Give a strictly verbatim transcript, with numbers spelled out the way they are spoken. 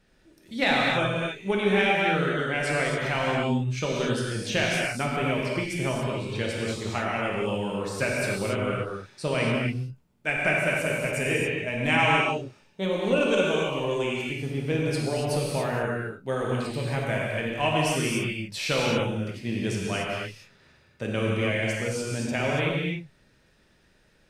Yeah, but when you have your, your Azerite helm, shoulders, and chest, nothing else beats the helm, shoulders, and chest unless you higher eye level or sets or whatever. So like that that's that's that's, that's it. And now we have a little bit of a relief because we've been in this world so far where we just don't have that. And obviously it's shown that the community doesn't like the no B I S list mentality.